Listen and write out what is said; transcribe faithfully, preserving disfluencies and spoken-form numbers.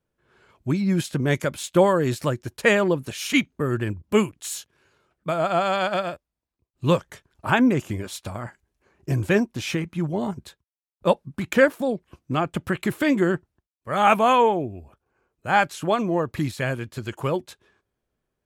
We used to make up stories like the tale of the sheepbird in boots. Uh, look, I'm making a star. Invent the shape you want. Oh, be careful not to prick your finger. Bravo! That's one more piece added to the quilt.